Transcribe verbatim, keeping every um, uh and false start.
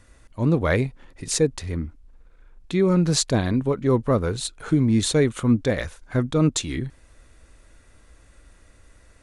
On the way it said to him, "Do you understand what your brothers, whom you saved from death, have done to you?"